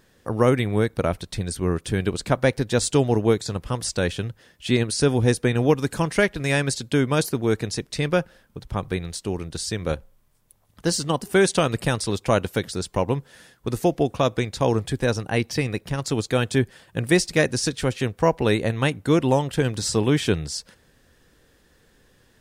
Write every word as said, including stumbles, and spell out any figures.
roading work, but after tenders were returned, it was cut back to just stormwater works and a pump station. G M Civil has been awarded the contract, and the aim is to do most of the work in September, with the pump being installed in December. This is not the first time the council has tried to fix this problem, with the football club being told in two thousand eighteen that council was going to investigate the situation properly and make good long-term solutions.